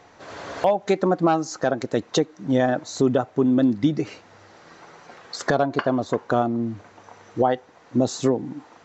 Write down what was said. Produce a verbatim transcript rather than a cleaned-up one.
Oke teman-teman, sekarang kita ceknya sudah pun mendidih. Sekarang kita masukkan white mushroom.